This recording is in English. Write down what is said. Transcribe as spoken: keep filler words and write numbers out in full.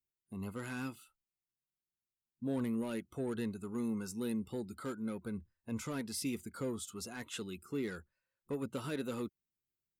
I never have. Morning light poured into the room as Lynn pulled the curtain open and tried to see if the coast was actually clear, but with the height of the hotel